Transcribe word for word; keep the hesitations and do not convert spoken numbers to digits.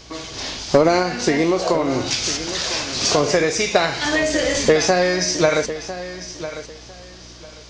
Ahora seguimos con, con Cerecita. Esa es la receta.